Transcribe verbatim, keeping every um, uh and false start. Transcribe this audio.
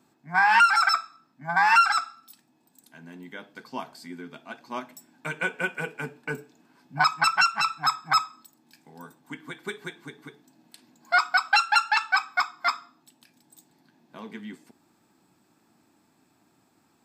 And then you got the clucks, either the ut cluck, ut, ut, ut, ut, ut, ut, or whit, whit, whit, whit, whit, whit. That'll give you